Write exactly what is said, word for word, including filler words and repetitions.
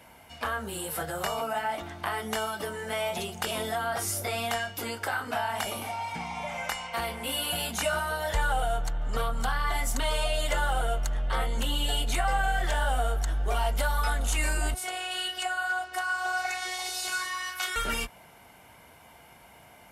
I'm here for the whole ride. I know the magic ain't lost, ain't up to come by. I need your love, my mind's made up. I need your love, why don't you take your car and drive?